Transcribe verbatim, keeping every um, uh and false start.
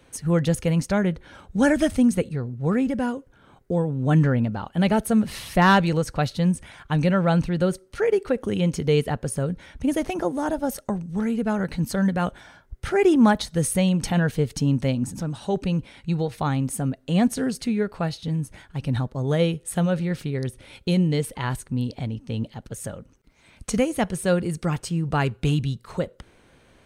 who are just getting started, what are the things that you're worried about or wondering about? And I got some fabulous questions. I'm going to run through those pretty quickly in today's episode because I think a lot of us are worried about or concerned about pretty much the same ten or fifteen things. And so I'm hoping you will find some answers to your questions. I can help allay some of your fears in this Ask Me Anything episode. Today's episode is brought to you by Baby Quip.